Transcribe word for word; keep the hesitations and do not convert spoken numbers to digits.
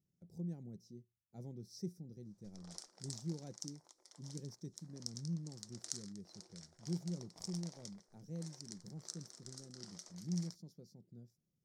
la première moitié, avant de s'effondrer littéralement. Les J O ratés, il lui restait tout de même un immense défi à l'U S Open. Devenir le premier homme à réaliser les grands chelems sur une année depuis mille neuf cent soixante-neuf